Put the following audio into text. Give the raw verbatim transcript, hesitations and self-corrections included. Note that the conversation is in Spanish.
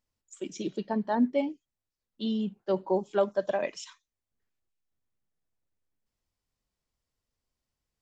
fui, sí, fui cantante y toco flauta traversa.